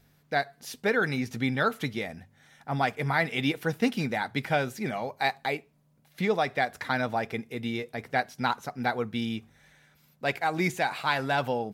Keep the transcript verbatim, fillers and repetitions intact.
that spitter needs to be nerfed again. I'm like, am I an idiot for thinking that? Because, you know, I, I feel like that's kind of like an idiot. Like, that's not something that would be, like, at least at high level,